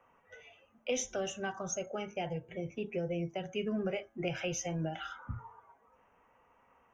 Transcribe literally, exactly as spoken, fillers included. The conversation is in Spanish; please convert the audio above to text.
Esto es una consecuencia del principio de incertidumbre de Heisenberg.